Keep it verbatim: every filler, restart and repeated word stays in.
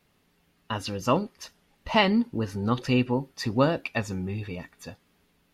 As a result, Penn was not able to work as a movie actor.